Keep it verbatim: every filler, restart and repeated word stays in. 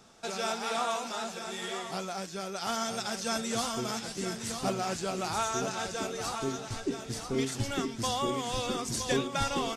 الأجل الأجل يا مهدي الأجل الأجل يا مهدي میخونم باز دل برا